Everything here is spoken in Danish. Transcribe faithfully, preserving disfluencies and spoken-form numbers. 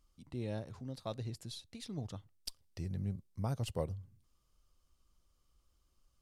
Det er et hundrede og tredive hestes dieselmotor. Det er nemlig meget godt spottet.